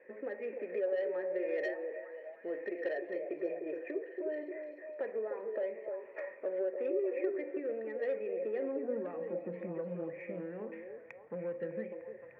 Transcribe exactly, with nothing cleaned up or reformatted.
Смотрите, белая Мадейра. Вот прекрасно себя здесь чувствует под лампой. Вот. И еще какие у меня новинки. Я новую лампу купила мощную. Вот она.